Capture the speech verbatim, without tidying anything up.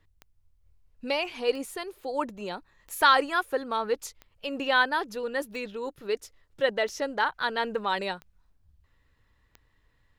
ਮੈਂ Harrison Ford ਦੀਆਂ ਸਾਰੀਆਂ ਫ਼ਿਲਮਾਂ ਵਿੱਚ ਇੰਡੀਆਨਾ ਜੋਨਸ ਦੇ ਰੂਪ ਵਿੱਚ ਪ੍ਰਦਰਸ਼ਨ ਦਾ ਆਨੰਦ ਮਾਣਿਆ।